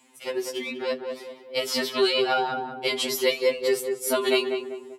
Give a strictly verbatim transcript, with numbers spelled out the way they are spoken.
chemistry, but it's just really uh, interesting and just so many